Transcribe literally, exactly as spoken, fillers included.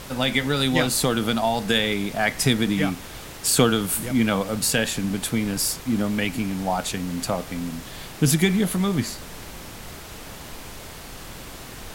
Like it really was yeah. sort of an all-day activity, yeah. sort of, yep. you know, obsession between us, you know, making and watching and talking. It was a good year for movies.